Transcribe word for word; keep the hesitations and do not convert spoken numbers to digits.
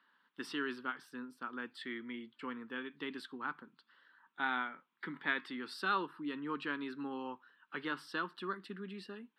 the series of accidents that led to me joining the data school happened. Uh, compared to yourself, and your journey is more, I guess, self-directed, would you say?